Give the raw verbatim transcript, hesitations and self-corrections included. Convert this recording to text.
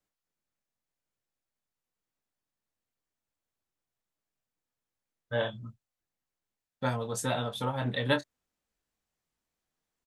فاهم فاهمك، بس لا انا بصراحه الراب